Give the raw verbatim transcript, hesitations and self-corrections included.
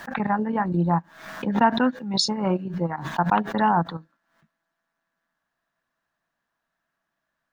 erraldoiak dira, ez datoz mesede egitera, zapaltzera datoz.